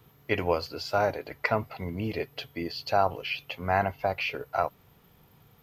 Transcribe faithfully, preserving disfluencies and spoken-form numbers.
It was decided a company needed to be established to manufacture outlets.